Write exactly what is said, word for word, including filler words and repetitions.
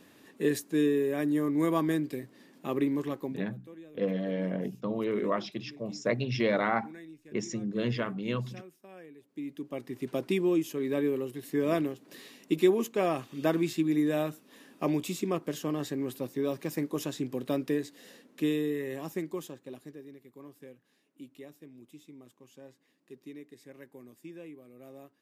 este año nuevamente abrimos la convocatoria. É, então eu, eu acho que eles conseguem gerar esse engajamento de... el espíritu participativo y solidario de los ciudadanos y que busca dar visibilidad a muchísimas personas en nuestra ciudad que hacen cosas importantes, que hacen cosas que la gente tiene que conocer y que hacen muchísimas cosas que tiene que ser reconocida y valorada.